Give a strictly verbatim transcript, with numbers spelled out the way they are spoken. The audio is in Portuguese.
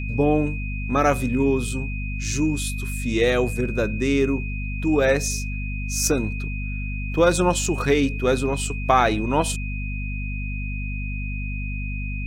bom, maravilhoso, justo, fiel, verdadeiro, tu és santo. Tu és o nosso Rei, tu és o nosso Pai, o nosso